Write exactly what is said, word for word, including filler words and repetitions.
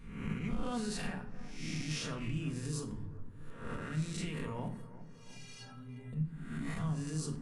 You put on this hat, you shall be invisible. When you take it off, I'm invisible.